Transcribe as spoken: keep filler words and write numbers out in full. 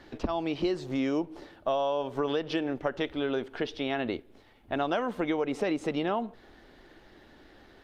tell me his view of religion and particularly of Christianity. And I'll never forget what he said. He said, you know,